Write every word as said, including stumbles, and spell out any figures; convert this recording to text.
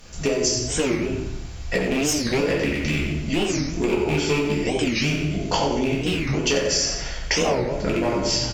Then, third, administrative activity. You will also be engaging in community projects throughout the months.